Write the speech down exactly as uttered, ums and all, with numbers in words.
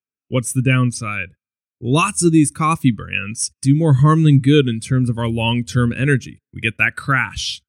What's the downside? Lots of these coffee brands do more harm than good in terms of our long-term energy. We get that crash.